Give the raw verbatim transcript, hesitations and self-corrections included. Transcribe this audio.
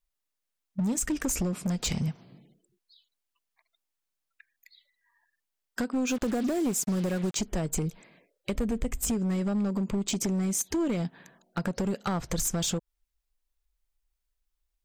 Несколько слов в начале. Как вы уже догадались, мой дорогой читатель, это детективная и во многом поучительная история, о которой автор с вашего